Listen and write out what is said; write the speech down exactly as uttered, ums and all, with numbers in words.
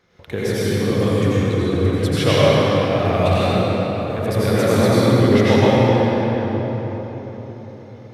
Zuschauer etwas ganz anderes gesprochen.